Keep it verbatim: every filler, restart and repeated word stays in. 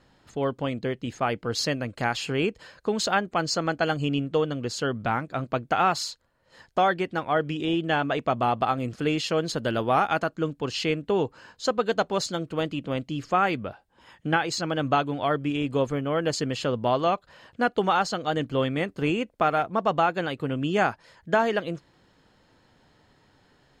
four point three five percent ang cash rate kung saan pansamantalang hininto ng Reserve Bank ang pagtaas. Target ng R B A na maipababa ang inflation sa dalawa at tatlong porsyento sa pagkatapos ng twenty twenty-five. Nais naman ng bagong R B A Governor na si Michelle Bullock na tumaas ang unemployment rate para mapabagal ang ekonomiya dahil ang inflation